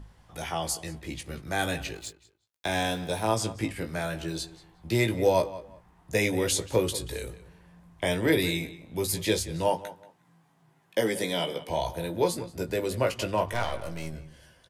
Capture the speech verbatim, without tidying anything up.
the House impeachment managers. And the House impeachment managers did what they were supposed to do, and really was to just knock everything out of the park. And it wasn't that there was much to knock out. I mean,